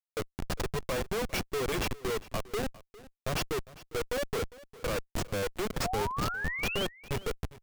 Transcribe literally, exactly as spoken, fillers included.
мы поймем, что речь идет о том, на что готовы тратить на объект, что это